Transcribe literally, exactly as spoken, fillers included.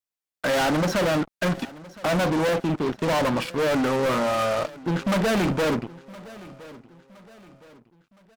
يعني مثلا انت، انا دلوقتي انت قلت لي على مشروع اللي هو وفي مجالك برضه،